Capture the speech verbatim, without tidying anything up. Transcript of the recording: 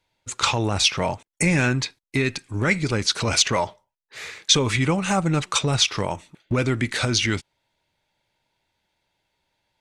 of cholesterol, and it regulates cholesterol. So if you don't have enough cholesterol, whether because you're